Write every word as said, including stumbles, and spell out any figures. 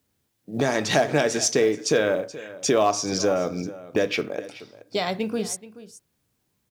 antagonize the state to to Austin's um, detriment. Yeah, I think we've